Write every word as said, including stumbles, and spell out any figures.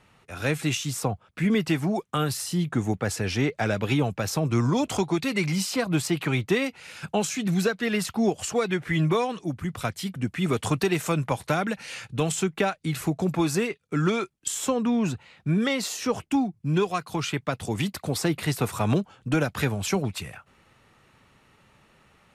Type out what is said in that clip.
réfléchissant. Puis mettez-vous, ainsi que vos passagers, à l'abri en passant de l'autre côté des glissières de sécurité. Ensuite, vous appelez les secours, soit depuis une borne ou plus pratique, depuis votre téléphone portable. Dans ce cas, il faut composer le cent douze. Mais surtout, ne raccrochez pas trop vite, conseille Christophe Ramon de la prévention routière.